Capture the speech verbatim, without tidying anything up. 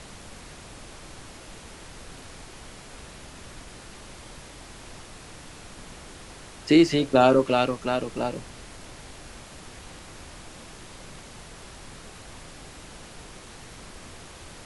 Sí, sí, claro, claro, claro, claro.